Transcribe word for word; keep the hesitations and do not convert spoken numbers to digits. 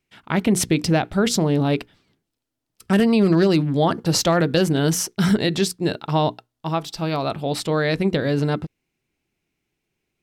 I can speak to that personally. Like, I didn't even really want to start a business. It just, I'll, I'll have to tell you all that whole story. I think there is an episode